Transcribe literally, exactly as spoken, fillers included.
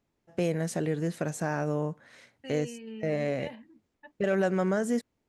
pena salir disfrazado, Sí. este, pero las mamás